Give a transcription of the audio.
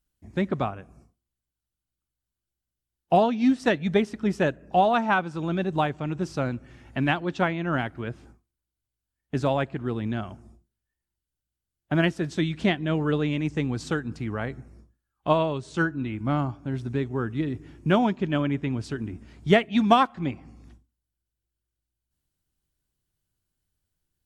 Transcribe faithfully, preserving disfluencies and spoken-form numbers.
Think about it. All you said, you basically said, all I have is a limited life under the sun, and that which I interact with is all I could really know. And then I said, so you can't know really anything with certainty, right? Oh, certainty. Oh, there's the big word. You, no one can know anything with certainty. Yet you mock me.